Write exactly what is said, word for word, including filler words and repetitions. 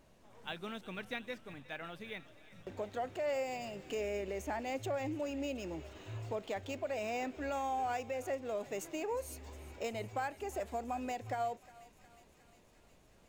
Algunos comerciantes comentaron lo siguiente. El control que, que les han hecho es muy mínimo, porque aquí, por ejemplo, hay veces los festivos, en el parque se forma un mercado